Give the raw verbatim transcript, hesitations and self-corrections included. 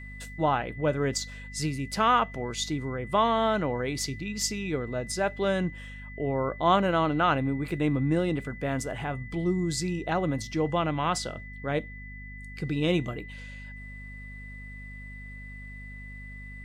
fly, whether it's Z Z Top or Stevie Ray Vaughan or A C D C or Led Zeppelin or on and on and on. I mean, we could name a million different bands that have bluesy elements. Joe Bonamassa, right? Could be anybody.